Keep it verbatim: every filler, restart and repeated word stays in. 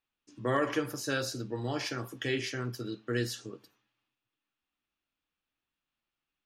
Burke emphasized the promotion of vocation to the priesthood.